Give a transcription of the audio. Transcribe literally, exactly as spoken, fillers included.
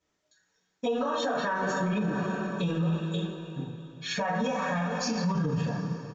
انگار شاه شمس الدین شبیه همه چیز بود روشن.